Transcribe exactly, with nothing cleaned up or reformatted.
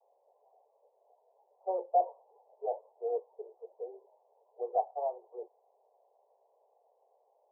Her best gesture of sympathy was a hand wrist.